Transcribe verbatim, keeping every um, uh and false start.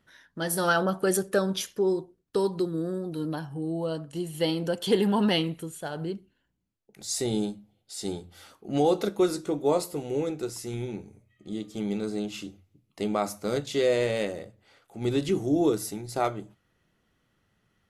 Mas não é uma coisa tão, tipo, todo mundo na rua vivendo aquele momento, sabe? Sim, sim. Uma outra coisa que eu gosto muito, assim, e aqui em Minas a gente tem bastante, é comida de rua, assim, sabe?